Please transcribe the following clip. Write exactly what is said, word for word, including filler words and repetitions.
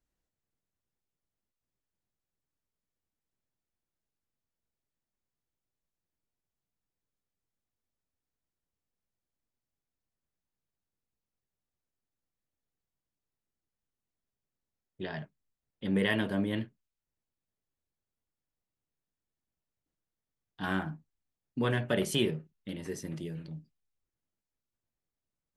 Claro. En verano también. Ah, bueno, es parecido en ese sentido, entonces.